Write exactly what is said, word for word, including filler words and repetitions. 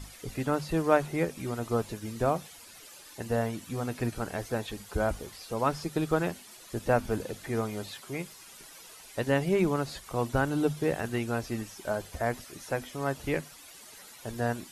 If you don't see it right here, you want to go to Window, and then you want to click on Essential Graphics. So once you click on it, the tab will appear on your screen, and then here you want to scroll down a little bit, and then you're going to see this uh, text section right here, and then